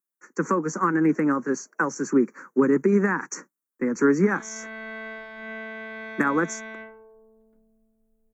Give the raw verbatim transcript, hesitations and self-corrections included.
to focus on anything else else this week. Would it be that? The answer is yes. Now let's